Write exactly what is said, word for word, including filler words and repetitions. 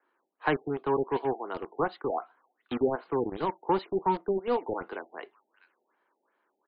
配信登録方法など詳しくは、イデアストーリーの公式ホームページをご覧ください。